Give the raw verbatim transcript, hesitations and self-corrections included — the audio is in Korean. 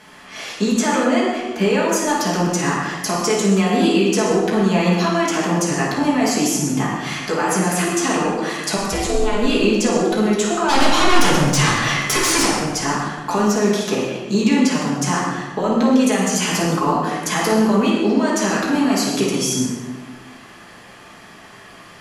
이 차로는 대형 수납 자동차, 적재 중량이 일 점 오 톤 이하인 화물 자동차가 통행할 수 있습니다. 또 마지막 삼 차로 적재 중량이 일 점 오 톤을 초과하는 화물 자동차, 특수 자동차, 건설기계, 이륜 자동차, 원동기 장치 자전거, 자전거 및 우마차가 통행할 수 있게 되어 있습니다.